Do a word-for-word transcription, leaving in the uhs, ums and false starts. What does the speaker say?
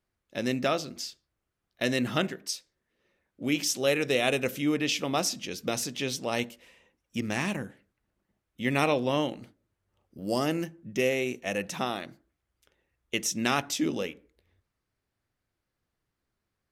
and then dozens, and then hundreds. Weeks later, they added a few additional messages, messages like, you matter. You're not alone. One day at a time. It's not too late.